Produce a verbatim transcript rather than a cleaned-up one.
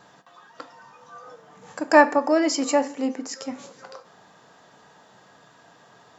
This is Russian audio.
какая погода сейчас в липецке